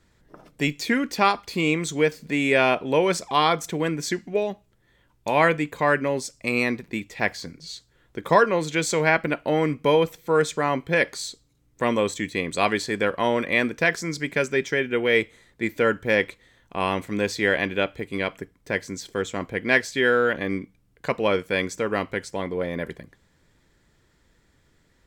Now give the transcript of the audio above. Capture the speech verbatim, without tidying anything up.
The two top teams with the uh, lowest odds to win the Super Bowl are the Cardinals and the Texans. The Cardinals just so happen to own both first-round picks from those two teams. Obviously, their own and the Texans, because they traded away the third pick um, from this year, ended up picking up the Texans' first-round pick next year, and a couple other things, third-round picks along the way and everything.